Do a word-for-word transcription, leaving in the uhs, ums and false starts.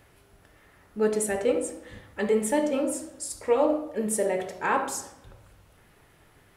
Go to Settings, and in Settings, scroll and select Apps.